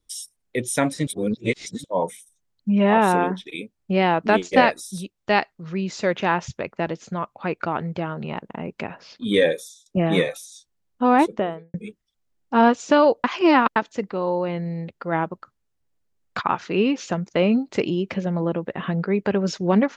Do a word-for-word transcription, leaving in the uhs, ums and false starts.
It's something to list of. Yeah. Absolutely. Yeah, that's that Yes. y- that research aspect that it's not quite gotten down yet, I guess. Yes. Yeah. Yes. All right then. Absolutely. Uh, so I have to go and grab a c- coffee, something to eat because I'm a little bit hungry, but it was wonderful